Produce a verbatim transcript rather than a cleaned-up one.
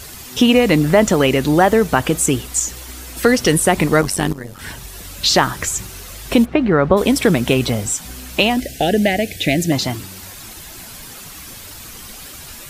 Heated and ventilated leather bucket seats. First and second row sunroof. Shocks. Configurable instrument gauges. And automatic transmission.